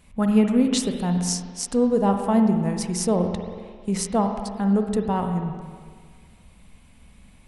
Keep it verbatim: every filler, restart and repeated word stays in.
When he had reached the fence, still without finding those he sought, he stopped and looked about him.